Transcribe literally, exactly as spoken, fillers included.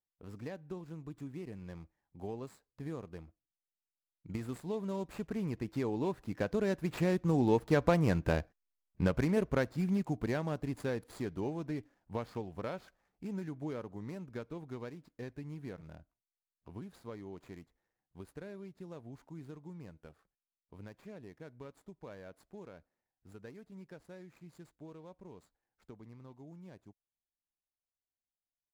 Взгляд должен быть уверенным, голос твердым. Безусловно, общеприняты те уловки, которые отвечают на уловки оппонента. Например, противник упрямо отрицает все доводы, вошел в раж и на любой аргумент готов говорить «это неверно». Вы, в свою очередь, выстраиваете ловушку из аргументов. Вначале, как бы отступая от спора, задаете не касающийся спора вопрос, чтобы немного унять